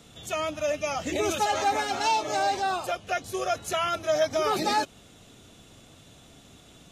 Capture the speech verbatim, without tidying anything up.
चांद रहेगा, हिंदुस्तान का नाम रहेगा, जब तक सूरज चांद रहेगा।